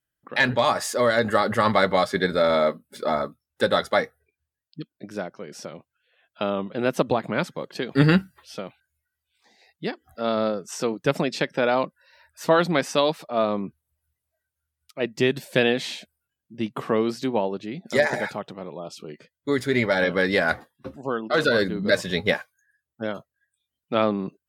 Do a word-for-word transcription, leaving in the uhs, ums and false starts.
And Boss, or and draw, drawn by Boss, who did the uh, Dead Dog's Bite. Yep, exactly. So, um, and that's a Black Mask book too. Mm-hmm. So, yeah. Uh, so definitely check that out. As far as myself, um, I did finish the Crows duology. I yeah, think I talked about it last week. We were tweeting about uh, it, but yeah, for I was uh, messaging. Yeah, yeah. Um,